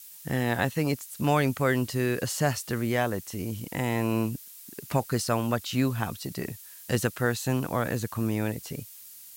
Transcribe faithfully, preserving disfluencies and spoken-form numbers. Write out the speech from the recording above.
Uh, I think it's more important to assess the reality and focus on what you have to do as a person or as a community.